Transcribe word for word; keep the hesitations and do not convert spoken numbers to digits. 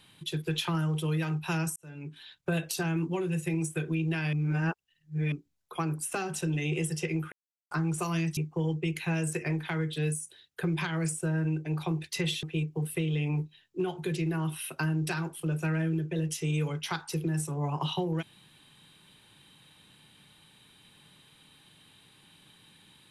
of the child or young person. But um, one of the things that we know uh, quite certainly is that it increases anxiety people because it encourages comparison and competition, people feeling not good enough and doubtful of their own ability or attractiveness or a whole